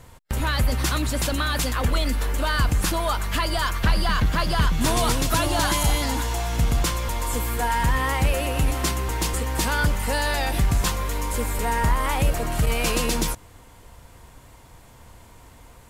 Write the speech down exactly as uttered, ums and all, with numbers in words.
I'm just amazing. I win, thrive, soar, higher, higher, higher, more fire. To fight, to conquer, to thrive. Okay.